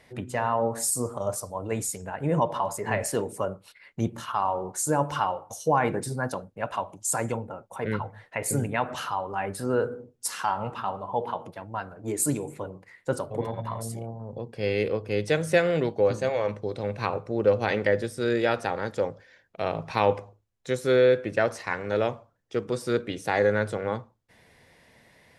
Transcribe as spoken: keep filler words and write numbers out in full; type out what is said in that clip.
比较适合什么类型的？因为我跑鞋它也是有分，你跑是要跑快的，就是那种你要跑比赛用的快跑，嗯、还是你要跑来就是长跑，然后跑比较慢的，也是有分这种不同的跑鞋。哦，OK OK，这样像如果像我们普通跑步的话，应该就是要找那种呃跑就是比较长的咯，就不是比赛的那种咯。